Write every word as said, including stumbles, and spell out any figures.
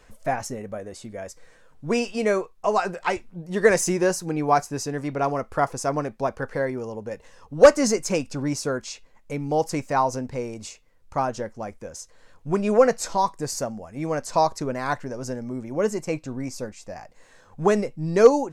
fascinated by this, you guys. We, you know, a lot. I you're gonna see this when you watch this interview, but I want to preface. I want to like prepare you a little bit. What does it take to research a multi-thousand page project like this? When you want to talk to someone, you want to talk to an actor that was in a movie. What does it take to research that? When no